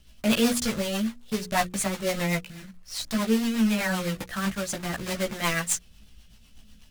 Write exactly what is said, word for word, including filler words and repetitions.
And instantly, he was back beside the American, studying narrowly the contours of that livid mask.